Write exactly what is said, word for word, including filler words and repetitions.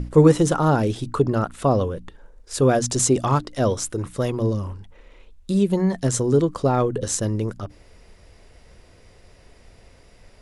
For with his eye he could not follow it, so as to see aught else than flame alone, even as a little cloud ascending up.